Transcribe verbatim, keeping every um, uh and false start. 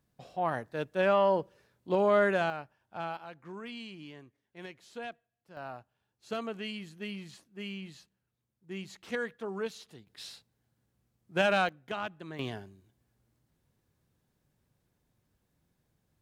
heart, that they'll, Lord, uh, uh, agree and, and accept uh, some of these, these, these, these characteristics that uh, God demands.